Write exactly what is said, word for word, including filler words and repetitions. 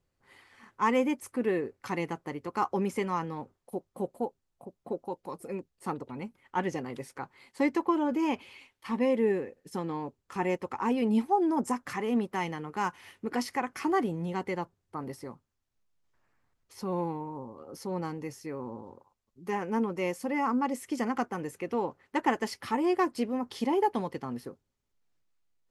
あれで作るカレーだったりとか、お店のあの、こ、ここ、こ、こ、こ、こさんとかね、あるじゃないですか。そういうところで食べる、そのカレーとか、ああいう日本のザ・カレーみたいなのが、昔からかなり苦手だったんですよ。そう、そうなんですよ。だ、なので、それはあんまり好きじゃなかったんですけど、だから私、カレーが自分は嫌いだと思ってたんですよ。